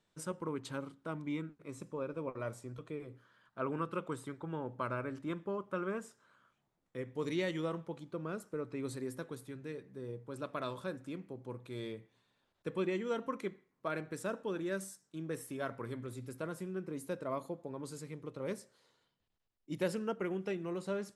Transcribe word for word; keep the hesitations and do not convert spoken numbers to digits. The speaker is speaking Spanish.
es aprovechar también ese poder de volar. Siento que alguna otra cuestión como parar el tiempo, tal vez, eh, podría ayudar un poquito más, pero te digo, sería esta cuestión de, de, pues, la paradoja del tiempo, porque te podría ayudar porque, para empezar, podrías investigar. Por ejemplo, si te están haciendo una entrevista de trabajo, pongamos ese ejemplo otra vez, y te hacen una pregunta y no lo sabes,